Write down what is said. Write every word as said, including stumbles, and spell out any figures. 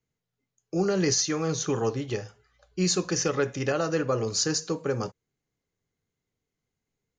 Una lesión en su rodilla hizo que se retirara del baloncesto prematuramente.